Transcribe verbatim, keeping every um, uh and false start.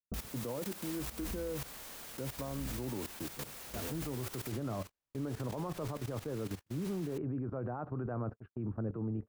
Das bedeutet, diese Stücke, das waren Solostücke. Das sind Solostücke, genau. Den Mönch von Romersdorf habe ich auch selber geschrieben. Der ewige Soldat wurde damals geschrieben von der Dominique